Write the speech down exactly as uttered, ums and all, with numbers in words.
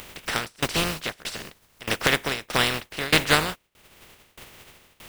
Constantine Jefferson in the critically acclaimed period drama?